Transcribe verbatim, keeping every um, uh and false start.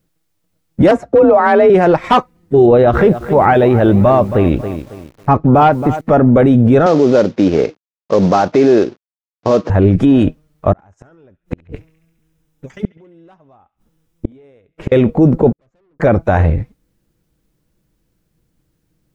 यस्कुलु अलैहल हक़्क़ु व यख़िफ़्फ़ु अलैहल बातिल, हक बात इस पर बड़ी गिरा गुजरती है और बातिल बहुत हल्की और आसान लगती है। तुहिब्बुल लहवा, ये खेलकूद को पसंद करता है।